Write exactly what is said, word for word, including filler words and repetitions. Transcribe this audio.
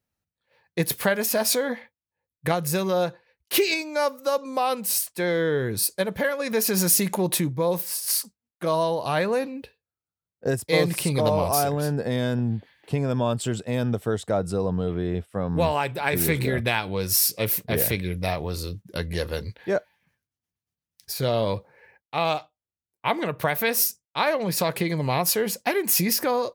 its predecessor, Godzilla King of the Monsters. And apparently this is a sequel to both Skull Island it's both and King Skull of the Monsters. Island and King of the Monsters and the first Godzilla movie from Well, I I figured ago. that was I, f- yeah. I figured that was a, a given. Yeah. So, uh I'm going to preface, I only saw King of the Monsters. I didn't see Skull